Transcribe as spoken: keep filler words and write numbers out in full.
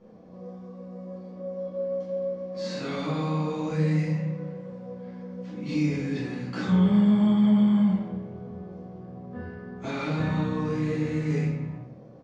So wait for you to come. I'll wait.